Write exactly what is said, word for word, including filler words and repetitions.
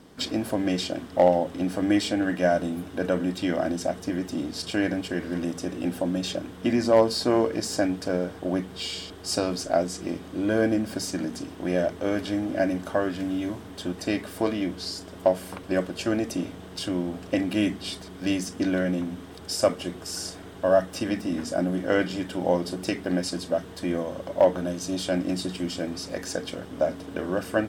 information or information regarding the W T O and its activities, trade and trade related information. It is also a center which serves as a learning facility. We are urging and encouraging you to take full use of the opportunity to engage these e-learning subjects or activities, and we urge you to also take the message back to your organization, institutions, et cetera, that the reference